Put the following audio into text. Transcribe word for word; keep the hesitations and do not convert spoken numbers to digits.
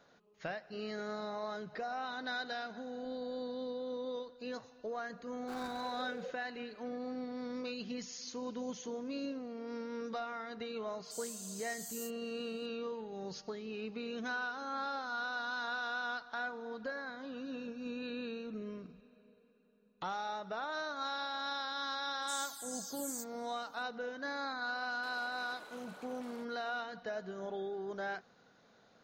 فإن كان له إخوة فلأمه السدس من بعد وصية يوصي بها أو دين آباؤكم وأبناؤكم لا تدرون